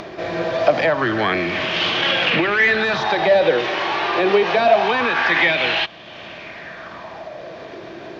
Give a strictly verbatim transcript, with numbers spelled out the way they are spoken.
of everyone. We're in this together, and we've got to win it together.